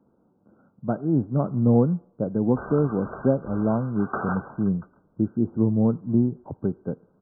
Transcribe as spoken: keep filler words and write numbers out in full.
But it is not known that the worker was dragged along with the machine, which is remotely operated.